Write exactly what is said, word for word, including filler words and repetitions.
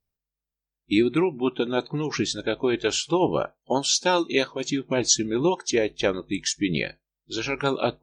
И вдруг, будто наткнувшись на какое-то слово, он встал и, охватив пальцами локти, оттянутые к спине, зашагал от